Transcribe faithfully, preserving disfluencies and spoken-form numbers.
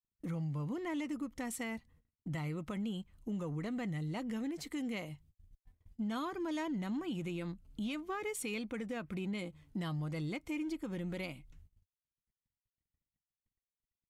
ரொம்பவும் நல்லது குப்தா சார். தயவு பண்ணி உங்க உடம்ப நல்லா கவனிச்சுக்குங்க. நார்மலா நம்ம இதயம் எவ்வாறு செயல்படுது அப்படின்னு நான் முதல்ல தெரிஞ்சுக்க விரும்புறேன்.